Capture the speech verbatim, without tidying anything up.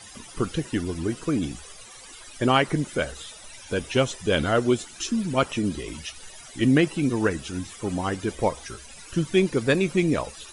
particularly clean, and I confess that just then I was too much engaged in making arrangements for my departure to think of anything else